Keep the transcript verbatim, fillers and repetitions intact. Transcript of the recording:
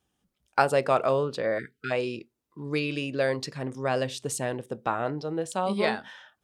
as I got older, I really learned to kind of relish the sound of the band on this album. Yeah.